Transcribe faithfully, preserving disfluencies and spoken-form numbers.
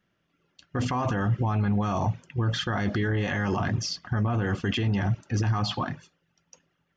Her father, Juan Manuel, works for Iberia Airlines; her mother, Virginia, is a housewife.